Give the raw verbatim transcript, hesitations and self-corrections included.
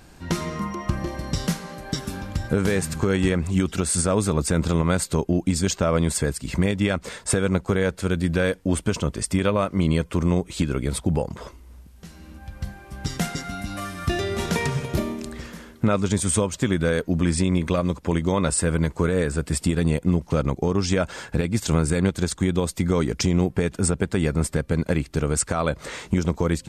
Vest koja je jutros zauzela centralno mesto u izveštavanju svetskih medija, Severna Koreja tvrdi da je uspešno testirala minijaturnu hidrogensku bombu. Nadležni su saopštili da je u blizini glavnog poligona Severne Koreje za testiranje nuklearnog oružja registrovan zemljotres koji je dostigao jačinu pet zarez jedan stepen Richterove skale. Južnokorejski